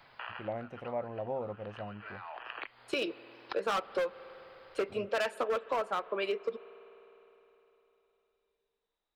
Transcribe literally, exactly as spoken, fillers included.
tranquillamente trovare un lavoro, per esempio. Sì, esatto. Se ti interessa qualcosa, come hai detto tu,